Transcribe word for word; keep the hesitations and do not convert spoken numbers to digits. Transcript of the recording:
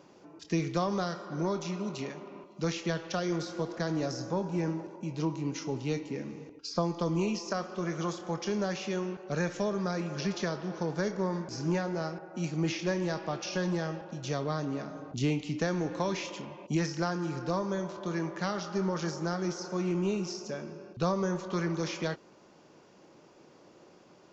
W tych domach młodzi ludzie doświadczają spotkania z Bogiem i drugim człowiekiem. Są to miejsca, w których rozpoczyna się reforma ich życia duchowego, zmiana ich myślenia, patrzenia i działania. Dzięki temu Kościół jest dla nich domem, w którym każdy może znaleźć swoje miejsce, domem, w którym doświadcza